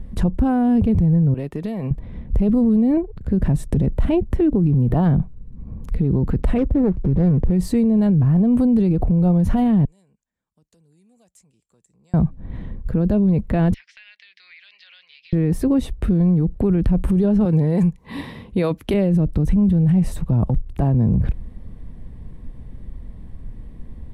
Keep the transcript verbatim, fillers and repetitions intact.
접하게 되는 노래들은 대부분은 그 가수들의 타이틀곡입니다. 그리고 그 타이틀곡들은 될 수 있는 한 많은 분들에게 공감을 사야 하는 어떤 의무 같은 게 있거든요. 그러다 보니까 작사가들도 이런저런 얘기를 쓰고 싶은 욕구를 다 부려서는 이 업계에서 또 생존할 수가 없다는 그런